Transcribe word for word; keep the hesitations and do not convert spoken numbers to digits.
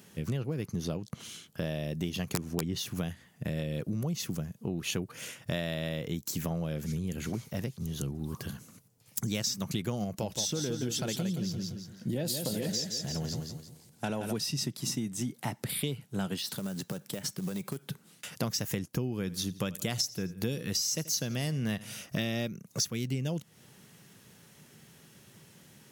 venir jouer avec nous autres, euh, des gens que vous voyez souvent euh, ou moins souvent au show euh, et qui vont euh, venir jouer avec nous autres. Yes, donc les gars, on porte ça le deux cent quinze. Yes, yes. Allons, allons, allons. Alors, Alors, voici ce qui s'est dit après l'enregistrement du podcast. Bonne écoute. Donc, ça fait le tour du podcast de cette semaine. Euh, soyez des nôtres.